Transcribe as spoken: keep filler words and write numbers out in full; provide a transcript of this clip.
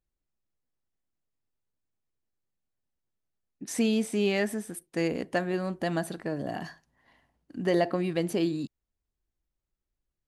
Sí, sí, ese es este también un tema acerca de la, de la convivencia.